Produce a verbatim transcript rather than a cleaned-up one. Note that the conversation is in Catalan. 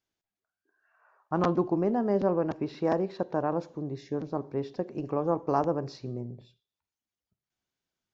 En el document emès el beneficiari acceptarà les condicions del préstec inclòs el pla de venciments.